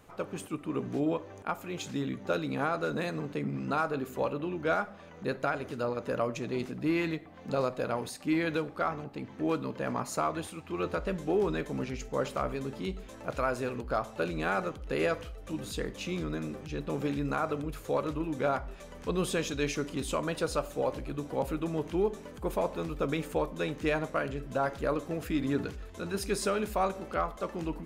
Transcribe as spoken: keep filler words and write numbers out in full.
Está com estrutura boa, a frente dele está alinhada, né? Não tem nada ali fora do lugar. Detalhe aqui da lateral direita dele, da lateral esquerda, o carro não tem podre, não tem amassado, a estrutura está até boa, né? Como a gente pode estar vendo aqui, a traseira do carro está alinhada, teto, tudo certinho, né? A gente não vê ali nada muito fora do lugar. O anunciante deixou aqui somente essa foto aqui do cofre do motor, ficou faltando também foto da interna para a gente dar aquela conferida. Na descrição ele fala que o carro está com documento